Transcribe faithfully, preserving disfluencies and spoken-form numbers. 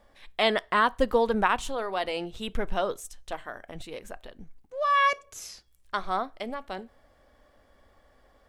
And at the Golden Bachelor wedding, he proposed to her, and she accepted. What? Uh-huh. Isn't that fun?